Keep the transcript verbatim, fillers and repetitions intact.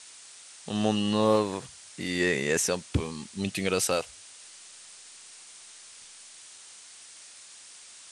um mundo novo e é, é sempre muito engraçado.